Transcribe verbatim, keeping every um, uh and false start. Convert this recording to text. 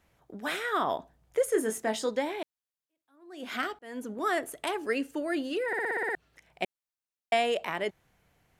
Wow, this is a special day. It only happens once every four years. And they added